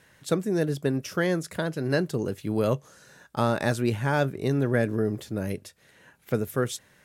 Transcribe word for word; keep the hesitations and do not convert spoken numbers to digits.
something that has been transcontinental, if you will, uh, as we have in the Red Room tonight for the first